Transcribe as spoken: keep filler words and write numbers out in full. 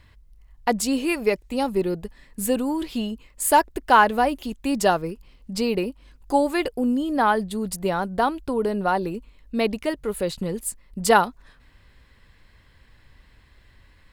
ਅਜਿਹੇ ਵਿਅਕਤੀਆਂ ਵਿਰੁੱਧ ਜ਼ਰੂਰ ਹੀ ਸਖ਼ਤ ਕਾਰਵਾਈ ਕੀਤੀ ਜਾਵੇ, ਜਿਹੜੇ ਕੋਵਿਡ ਉੱਨੀ ਨਾਲ ਜੂਝਦਿਆਂ ਦਮ ਤੋੜਨ ਵਾਲੇ ਮੈਡੀਕਲ ਪ੍ਰੋਫ਼ੈਸ਼ਨਲਸ ਜਾਂ